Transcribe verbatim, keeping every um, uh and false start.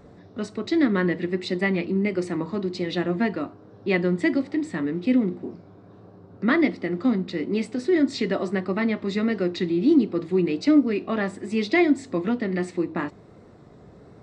Rozpoczyna manewr wyprzedzania innego samochodu ciężarowego, jadącego w tym samym kierunku. Manewr ten kończy, nie stosując się do oznakowania poziomego, czyli linii podwójnej ciągłej, oraz zjeżdżając z powrotem na swój pas.